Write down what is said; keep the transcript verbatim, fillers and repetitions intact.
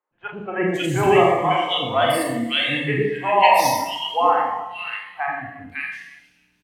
Just so they can build up muscle, right? And get strong. Why? Passion.